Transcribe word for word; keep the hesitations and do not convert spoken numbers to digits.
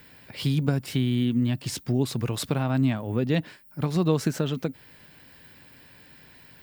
chýba ti nejaký spôsob rozprávania o vede. Rozhodol si sa, že tak